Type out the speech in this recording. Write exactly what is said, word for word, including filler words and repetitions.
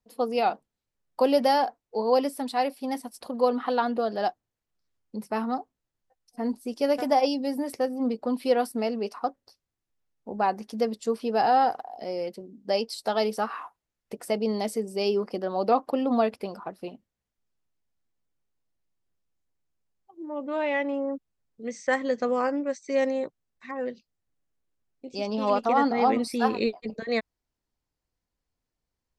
فظيعة. كل ده وهو لسه مش عارف في ناس هتدخل جوه المحل عنده ولا لا. انت فاهمة؟ فانت كده كده اي بيزنس لازم بيكون فيه راس مال بيتحط، وبعد كده بتشوفي بقى اه، تبداي تشتغلي صح، تكسبي الناس ازاي وكده. الموضوع كله ماركتينج حرفيا. الموضوع يعني مش سهل طبعا، بس يعني حاول. انتي يعني هو احكيلي كده، طبعا طيب اه مش انتي سهل. ايه الدنيا؟